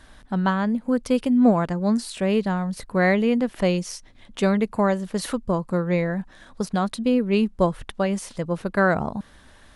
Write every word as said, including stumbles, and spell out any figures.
a man who had taken more than one straight arm squarely in the face during the course of his football career was not to be rebuffed by a slip of a girl.